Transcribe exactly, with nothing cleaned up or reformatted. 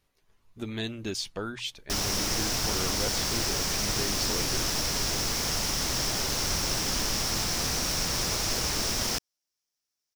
The men dispersed and the leaders were arrested a few days later.